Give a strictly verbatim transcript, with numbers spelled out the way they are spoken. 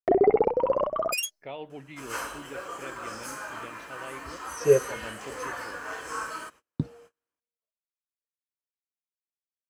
Cal bullir les fulles prèviament i llençar l'aigua sí. com en tots els jocs.